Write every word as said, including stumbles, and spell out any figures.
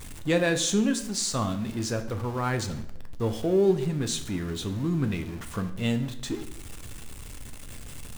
Yet as soon as the sun is at the horizon, the whole hemisphere is illuminated from end to end.